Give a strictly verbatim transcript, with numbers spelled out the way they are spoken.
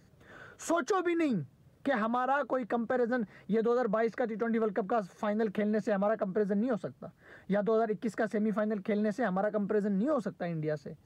सोचो भी नहीं कि हमारा कोई कंपैरिजन, ये दो हज़ार बाईस का टी ट्वेंटी वर्ल्ड कप का फाइनल खेलने से हमारा कंपैरिजन नहीं हो सकता, या दो हज़ार इक्कीस का सेमीफाइनल खेलने से हमारा कंपैरिजन नहीं हो सकता इंडिया से।